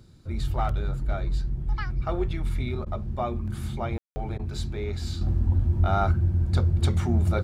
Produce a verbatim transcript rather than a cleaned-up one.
these flat earth guys. How would you feel about flying all into space uh, to, to prove that